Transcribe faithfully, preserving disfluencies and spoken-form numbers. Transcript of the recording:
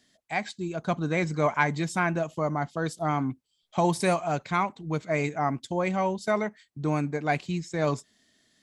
actually a couple of days ago, I just signed up for my first um wholesale account with a um toy wholesaler doing that. Like he sells